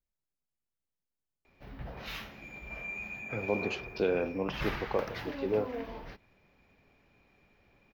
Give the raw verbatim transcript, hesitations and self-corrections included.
أنا برضه شفت نور الشريف لقاء قبل كده.